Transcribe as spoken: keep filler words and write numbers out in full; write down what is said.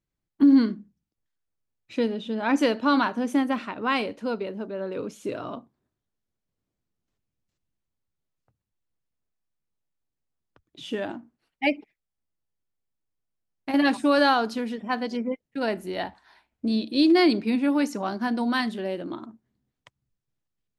嗯，是的，是的，而且泡泡玛特现在在海外也特别特别的流行。是。哎哎，那说到就是它的这些设计，你，咦，那你平时会喜欢看动漫之类的吗？